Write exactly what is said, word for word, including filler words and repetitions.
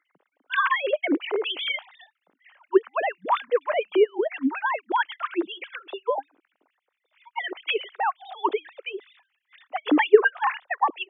I am tenacious with what I want and what I do and what I want to create for people. And I'm serious about holding space that in my yoga class there were people